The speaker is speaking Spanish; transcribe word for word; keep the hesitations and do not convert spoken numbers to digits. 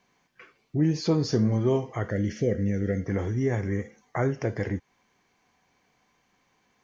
Wilson se mudó a California durante los días de alta territorialidad.